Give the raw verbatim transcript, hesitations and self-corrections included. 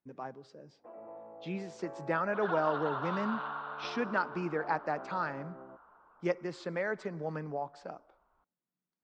the Bible says. Jesus sits down at a well where women should not be there at that time, yet this Samaritan woman walks up.